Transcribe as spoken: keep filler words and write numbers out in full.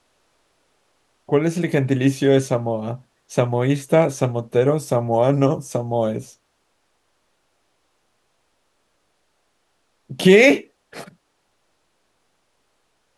¿Cuál es el gentilicio de Samoa? Samoísta, samotero, samoano, samoes. ¿Qué?